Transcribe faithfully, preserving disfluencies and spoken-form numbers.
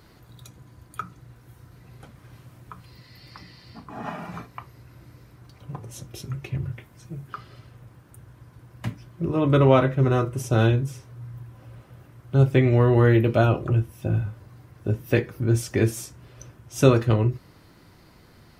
Hold this up so the camera can see. A little bit of water coming out the sides. Nothing we're worried about with uh, the thick viscous silicone.